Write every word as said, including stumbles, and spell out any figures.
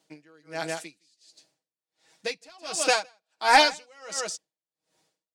during that feast. They tell us that Ahasuerus